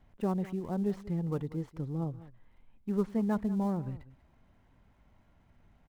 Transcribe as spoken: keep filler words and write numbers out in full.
John, if you understand what it is to love, you will say nothing more of it.